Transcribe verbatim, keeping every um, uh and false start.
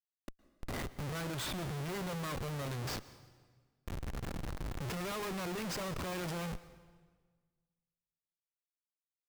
We rijden sloeg helemaal om naar links. Terwijl we naar links aan het rijden zijn,